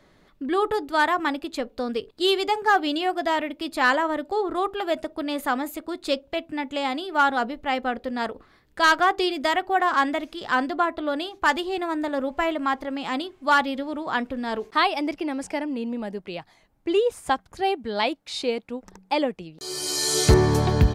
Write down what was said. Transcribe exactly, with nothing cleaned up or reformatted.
Bluetooth ద్వారా మనకి చెప్తోంది. ఈ విధంగా వినియోగదారుడికి చాలా వరకు రూట్లు వెతుక్కునే సమస్యకు చెక్ పెట్టినట్లే అని వారు అభిప్రాయపడుతున్నారు. కాగా దీని ధర కూడా అందరికీ అందుబాటులోనే పదిహేను వందల రూపాయలు మాత్రమే అని వారిరువురు అంటున్నారు. హాయ్ అందరికీ నమస్కారం, నేను మీ Madhupriya. Please subscribe, like, share to allow TV.